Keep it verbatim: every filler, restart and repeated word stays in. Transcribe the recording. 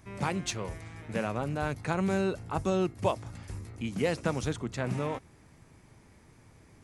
Pancho, de la banda Caramel Apple Pop. Y ya estamos escuchando